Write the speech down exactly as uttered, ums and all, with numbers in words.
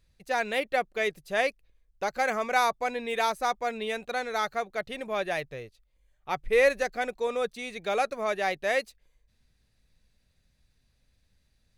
नीचाँ नहि टपकैत छैक तखन हमरा अपन निराशा पर नियन्त्रण राखब कठिन भऽ जाइत अछि आ फेर जखन कोनो चीज गलत भऽ जाइत अछि।